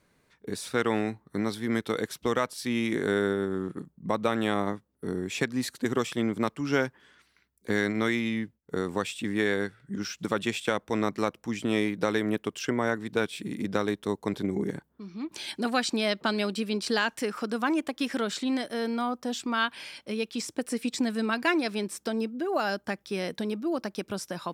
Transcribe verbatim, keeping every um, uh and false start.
sferą, nazwijmy to, eksploracji, badania siedlisk tych roślin w naturze. No i właściwie już dwadzieścia ponad lat później dalej mnie to trzyma, jak widać, i dalej to kontynuuję. Mhm. No właśnie, pan miał dziewięć lat. Hodowanie takich roślin no, też ma jakieś specyficzne wymagania, więc to nie było takie, to nie było takie proste hobby.